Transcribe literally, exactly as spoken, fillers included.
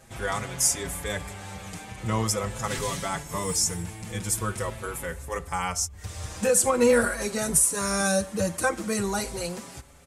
Ground him and see if Vic knows that I'm kind of going back post, and it just worked out perfect. What a pass. This one here against uh, the Tampa Bay Lightning.